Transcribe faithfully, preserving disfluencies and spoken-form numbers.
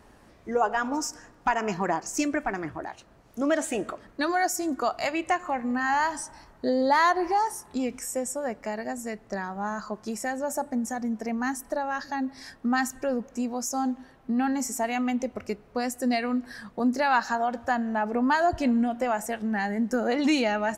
lo hagamos para mejorar, siempre para mejorar. Número cinco. Número cinco, evita jornadas largas y exceso de cargas de trabajo. Quizás vas a pensar, entre más trabajan, más productivos son. No necesariamente, porque puedes tener un, un trabajador tan abrumado que no te va a hacer nada en todo el día. Va,